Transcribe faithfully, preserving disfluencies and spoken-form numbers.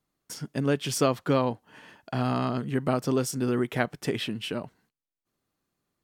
and let yourself go. Uh, you're about to listen to the Recapitation Show.